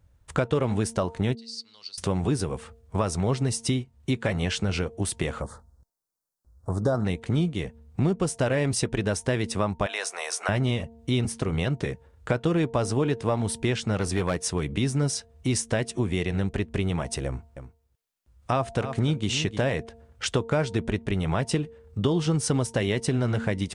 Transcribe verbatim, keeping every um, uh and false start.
в котором вы столкнетесь с множеством вызовов, возможностей и, конечно же, успехов. В данной книге мы постараемся предоставить вам полезные знания и инструменты, которые позволят вам успешно развивать свой бизнес и стать уверенным предпринимателем. Автор книги считает, что каждый предприниматель должен самостоятельно находить